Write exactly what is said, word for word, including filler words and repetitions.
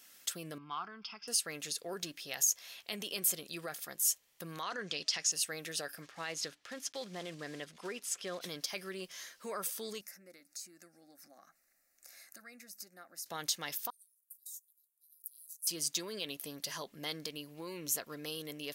between the modern Texas Rangers, or D P S, and the incident you reference. The modern-day Texas Rangers are comprised of principled men and women of great skill and integrity who are fully committed to the rule of law. The Rangers did not respond to my father. He is doing anything to help mend any wounds that remain in the